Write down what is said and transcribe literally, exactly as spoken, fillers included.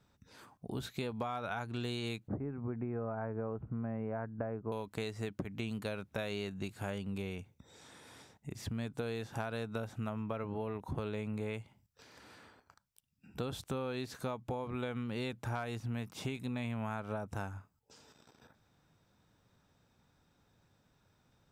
उसके बाद अगली एक फिर वीडियो आएगा, उसमें यार डाई को कैसे फिटिंग करता है ये दिखाएंगे। इसमें तो ये सारे दस नंबर बोल खोलेंगे। दोस्तों इसका प्रॉब्लम ये था, इसमें छींक नहीं मार रहा था।